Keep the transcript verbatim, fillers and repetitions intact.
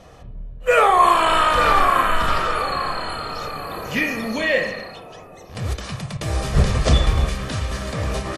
You win!